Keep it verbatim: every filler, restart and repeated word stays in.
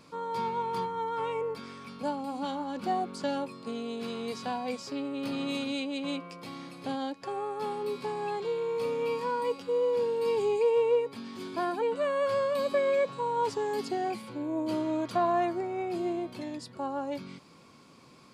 The depths of peace I seek, the company I keep, and every positive fruit I reap is by